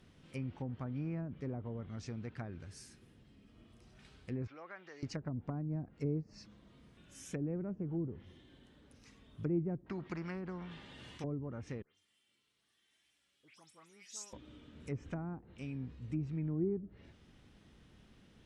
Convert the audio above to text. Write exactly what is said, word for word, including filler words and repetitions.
en compañía de la Gobernación de Caldas. El eslogan de dicha campaña es Celebra seguro, brilla tú primero, pólvora cero. El compromiso está en disminuir